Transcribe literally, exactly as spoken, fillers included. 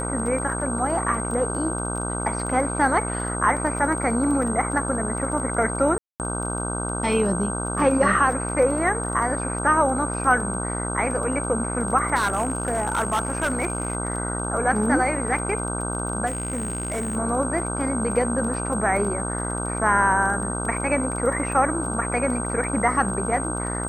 تنزلي تحت المية هتلاقي اشكال سمك. عارفه سمكه نيمو اللي احنا كنا بنشوفها في الكرتون؟ ايوه دي هي حرفيا انا شفتها وانا في شرم. عايزه اقول لك كنت في البحر على عمق أربعتاشر متر ولابسه لايف جاكيت، بس المناظر كانت بجد مش طبيعيه. فمحتاجه انك تروحي شرم، محتاجه انك تروحي دهب بجد.